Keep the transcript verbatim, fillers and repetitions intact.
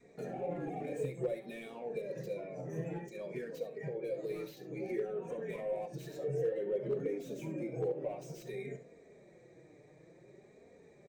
I think right now that, uh, you know, here in South Dakota at least, we hear from in our offices on a fairly regular basis from people across the state